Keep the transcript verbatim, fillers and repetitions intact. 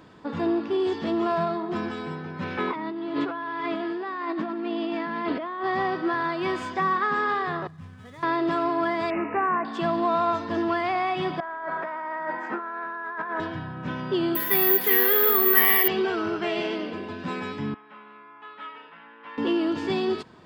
Wasn't keeping low, and you try lines on me. I gotta admire your style, but I know where you got your walk and where you got that smile. You've seen too many movies. You've seen